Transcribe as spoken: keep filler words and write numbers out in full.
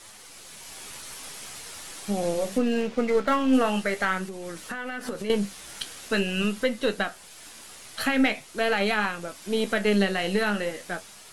โหคุณคุณยูต้องลองไปตามดูภาคล่าสุดนี่เหมือนเป็นจุดแบบไคลแม็กซ์หลายๆอย่างแบบมีประเด็นหลายๆเรื่องเลยแบบ